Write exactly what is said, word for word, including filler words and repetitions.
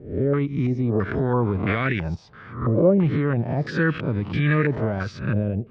very easy rapport with the audience. We're going to hear an excerpt of a keynote address and then an